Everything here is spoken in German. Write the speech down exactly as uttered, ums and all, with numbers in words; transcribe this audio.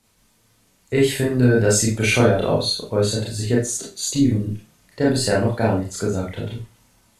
Ich finde, das sieht bescheuert aus, äußerte sich jetzt Steven, der bisher noch gar nichts gesagt hatte.